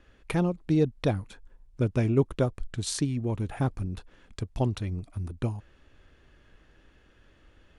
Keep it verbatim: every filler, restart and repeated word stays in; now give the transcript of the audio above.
cannot be a doubt that they looked up to see what had happened to Ponting and the dog.